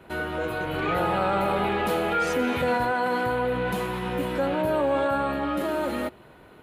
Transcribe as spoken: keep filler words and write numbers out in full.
Cinta